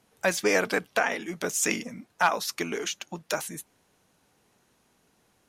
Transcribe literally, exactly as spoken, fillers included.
Als wäre der Teil übersehen, ausgelöscht, und das ist